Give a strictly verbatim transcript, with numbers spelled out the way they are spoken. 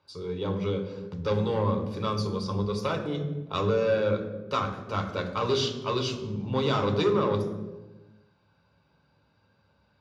Я вже давно фінансово самодостатній, але так, так, так, але ж, але ж моя родина, от